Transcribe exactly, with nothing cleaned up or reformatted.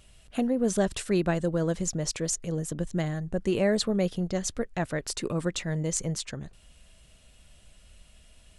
Henry was left free by the will of his mistress, Elizabeth Mann, but the heirs were making desperate efforts to overturn this instrument.